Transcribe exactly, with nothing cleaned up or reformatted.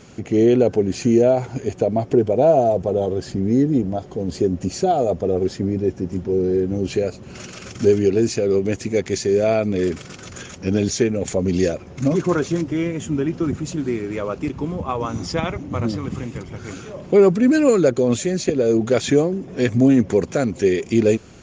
que la policía está más preparada para recibir y más concientizada para recibir este tipo de denuncias de violencia doméstica que se dan eh, en el seno familiar, ¿no? Dijo recién que es un delito difícil de, de abatir. ¿Cómo avanzar para hacerle frente al flagelo? Bueno, primero la conciencia y la educación es muy importante y la